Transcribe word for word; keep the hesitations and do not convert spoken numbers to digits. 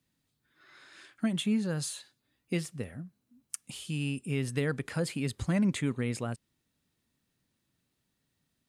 Right, Jesus is there. He is there because he is planning to raise Lazarus.